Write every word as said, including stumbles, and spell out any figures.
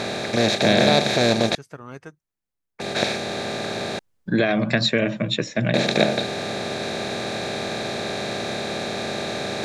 بيلعب في مانشستر يونايتد. لا ما كانش بيلعب في مانشستر يونايتد.